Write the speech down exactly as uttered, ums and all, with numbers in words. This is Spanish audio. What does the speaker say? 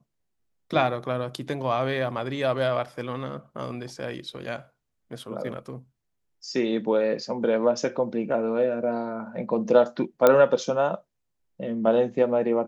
Claro, claro, aquí tengo AVE a Madrid, AVE a Barcelona, a donde sea, y eso ya me Claro. soluciona todo. Sí, pues hombre, va a ser complicado, ¿eh? Ahora encontrar tu... para una persona en Valencia, Madrid,